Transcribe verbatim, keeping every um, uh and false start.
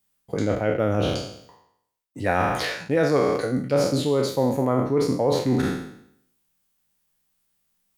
in der Pipeline hast. Ja, nee, also das ist so jetzt von, von meinem kurzen Ausflug